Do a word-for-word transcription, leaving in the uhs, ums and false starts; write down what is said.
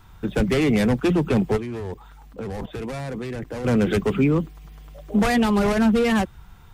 santiagueña, ¿no? ¿Qué es lo que han podido observar, ver hasta ahora en el recorrido? Bueno, muy buenos días a